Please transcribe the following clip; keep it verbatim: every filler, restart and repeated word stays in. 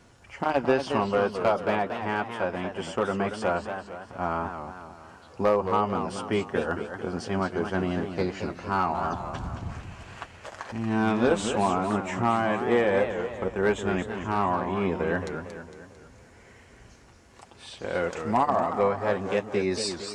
Try this one, but it's got bad caps, I think. It just sort of makes a uh, low hum in the speaker. Doesn't seem like there's any indication of power. And this one, we tried it, but there isn't any power either. So tomorrow I'll go ahead and get these